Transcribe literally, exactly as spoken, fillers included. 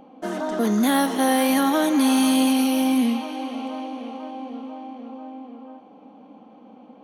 whenever you're near.